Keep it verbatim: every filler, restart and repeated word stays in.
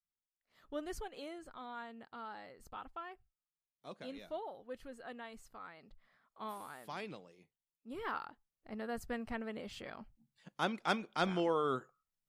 Well, and this one is on uh, Spotify. Okay, in yeah. full, which was a nice find. On finally, yeah, I know that's been kind of an issue. I'm I'm I'm wow. more